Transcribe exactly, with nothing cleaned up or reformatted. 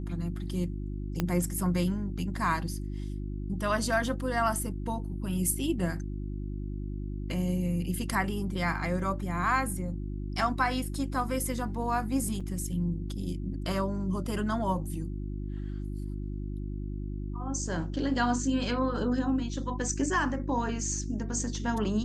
né? Porque tem países que são bem, bem caros. Então, a Geórgia, por ela ser pouco conhecida, é, e ficar ali entre a, a Europa e a Ásia, é um país que talvez seja boa a visita, assim, que é um roteiro não óbvio. Nossa, que legal, assim, eu, eu realmente vou pesquisar depois, depois se tiver o link.